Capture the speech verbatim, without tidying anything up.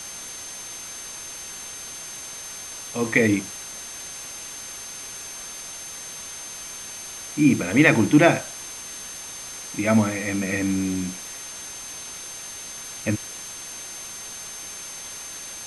Ok. Y para mí la cultura, digamos, en, en- en